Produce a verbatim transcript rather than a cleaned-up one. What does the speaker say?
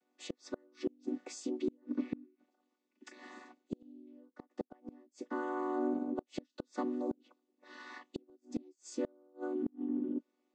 свою жизнь к себе. И как-то понять, а вообще что со мной. И вот здесь